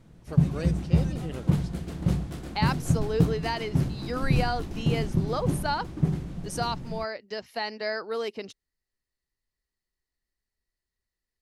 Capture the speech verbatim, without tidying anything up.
From Grand Canyon University. Absolutely. That is Uriel Diaz-Loza, the sophomore defender, really contributing.